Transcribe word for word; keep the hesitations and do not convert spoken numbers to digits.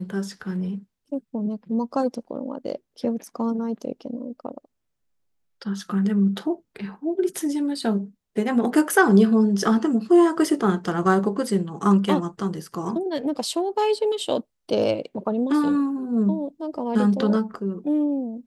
確かに。結構ね、細かいところまで気を使わないといけないから。確かに。でも、と、え、法律事務所って、でもお客さんは日本人、あ、でも翻訳してたんだったら外国人の案件あ、はあったんですか？そうな、なんか障害事務所ってわかりまうーす？ん。そう、なんか割なんとと、なく。うん、